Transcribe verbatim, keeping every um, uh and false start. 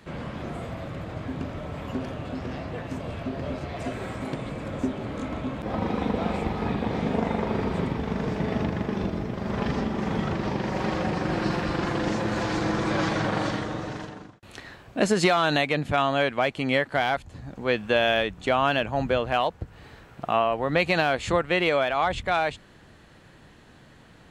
This is Jan Eggenfelder at Viking Aircraft with uh, John at Home Build Help. Uh, we're making a short video at Oshkosh.